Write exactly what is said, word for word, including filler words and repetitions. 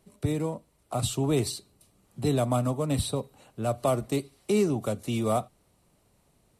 pero a su vez, de la mano con eso, la parte educativa